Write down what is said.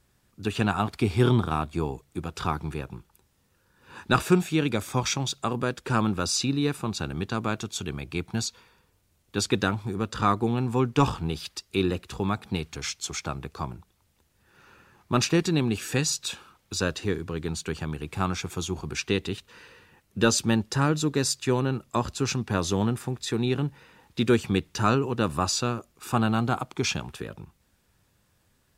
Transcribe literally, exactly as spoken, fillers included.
durch eine Art Gehirnradio übertragen werden. Nach fünfjähriger Forschungsarbeit kamen Wassiljew und seine Mitarbeiter zu dem Ergebnis, dass Gedankenübertragungen wohl doch nicht elektromagnetisch zustande kommen. Man stellte nämlich fest, seither übrigens durch amerikanische Versuche bestätigt, dass Mentalsuggestionen auch zwischen Personen funktionieren, die durch Metall oder Wasser voneinander abgeschirmt werden.